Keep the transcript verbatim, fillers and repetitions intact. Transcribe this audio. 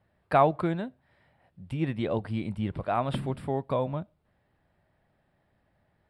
kou kunnen. Dieren die ook hier in Dierenpark Amersfoort voorkomen.